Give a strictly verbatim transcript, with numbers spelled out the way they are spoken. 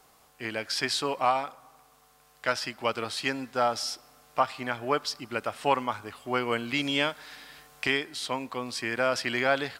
el acceso a casi cuatrocientas páginas web y plataformas de juego en línea que son consideradas ilegales